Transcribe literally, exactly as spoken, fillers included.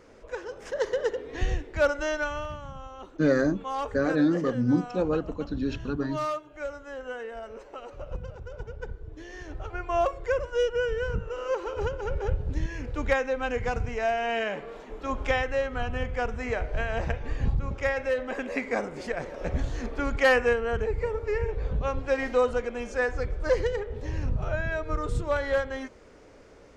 É, caramba, muito trabalho por quatro dias, parabéns. तू कह दे मैंने कर दिया है, तू कह दे मैंने कर दिया है, तू कह दे मैंने कर दिया है, तू कह दे मैंने कर दिया है। हम तेरी दोज़ख नहीं सह सकते, हम रुसवाइयाँ नहीं